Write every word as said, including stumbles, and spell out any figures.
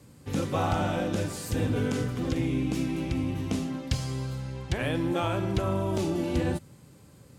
the violet sinner clean, and I know, yes,